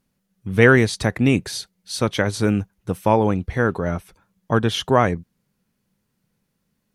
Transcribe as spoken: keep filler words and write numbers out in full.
Various techniques, such as in the following paragraph, are described.